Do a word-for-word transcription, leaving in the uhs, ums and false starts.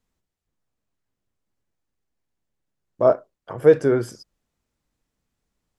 Bah, en fait, euh,